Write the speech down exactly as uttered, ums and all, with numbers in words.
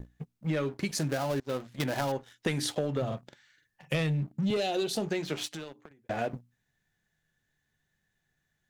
you know, peaks and valleys of, you know, how things hold up. And yeah, there's some things that are still pretty bad.